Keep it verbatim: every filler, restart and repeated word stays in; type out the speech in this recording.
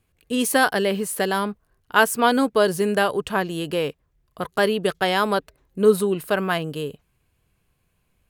عیسیٰ علیہ السلام آسمانوں پر زندہ اٹھا لیے گئے اور قریب قیامت نزول فرمائیں گے۔